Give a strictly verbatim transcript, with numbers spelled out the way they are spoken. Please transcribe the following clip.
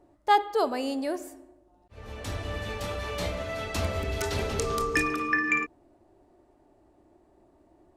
Tatwamayi news.